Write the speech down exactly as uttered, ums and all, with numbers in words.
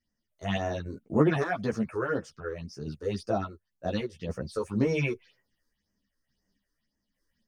And we're going to have different career experiences based on that age difference. So for me,